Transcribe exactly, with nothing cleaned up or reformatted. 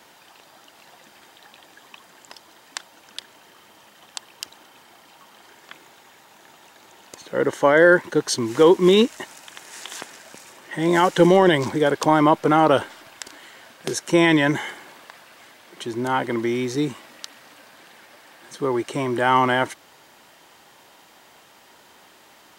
Start a fire, cook some goat meat, hang out till morning. We got to climb up and out of this canyon, which is not going to be easy. That's where we came down after